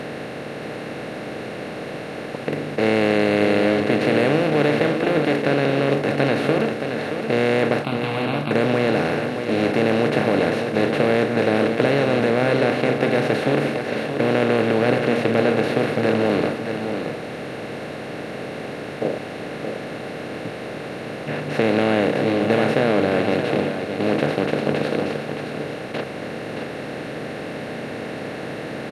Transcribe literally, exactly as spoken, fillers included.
Eh, Pichilemu, por ejemplo, que está en el norte, está en el sur, es eh, bastante buena, pero es muy helada y tiene muchas olas. De hecho, es de las playas donde va la gente que hace surf, es uno de los lugares principales de surf del mundo. Sí, no, es demasiado ola aquí en Chile, muchas, muchas, muchas olas.